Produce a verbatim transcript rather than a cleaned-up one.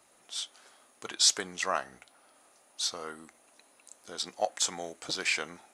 but it spins round. So there's an optimal position